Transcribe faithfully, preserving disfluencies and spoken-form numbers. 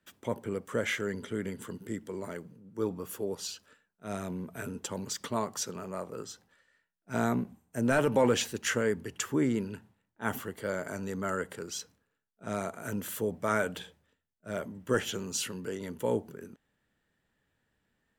popular pressure, including from people like Wilberforce um, and Thomas Clarkson and others. Um, and that abolished the trade between Africa and the Americas uh, and forbade uh, Britons from being involved in.